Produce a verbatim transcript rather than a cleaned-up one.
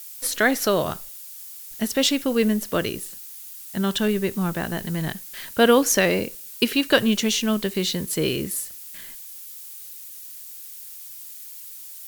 stressor, especially for women's bodies. And I'll tell you a bit more about that in a minute. But also, if you've got nutritional deficiencies,